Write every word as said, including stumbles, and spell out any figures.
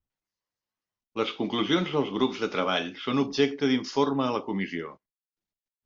Les conclusions dels grups de treball són objecte d'informe a la Comissió.